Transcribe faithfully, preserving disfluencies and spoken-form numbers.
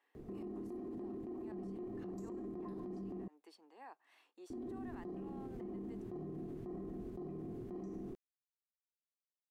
네, 그렇습니다. 동양식, 가벼운 양식이라는 뜻인데요. 이 신조어를 만들어내는데